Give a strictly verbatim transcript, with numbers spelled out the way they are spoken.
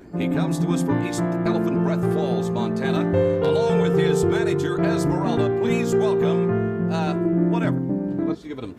He comes to us from East Elephant Breath Falls, Montana, along with his manager, Esmeralda. Please welcome, uh, whatever. Let's give it him.